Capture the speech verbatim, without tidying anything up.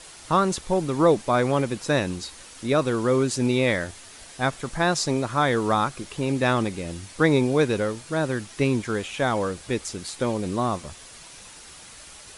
Hans pulled the rope by one of its ends. The other rose in the air. After passing the higher rock, it came down again, bringing with it a rather dangerous shower of bits of stone and lava.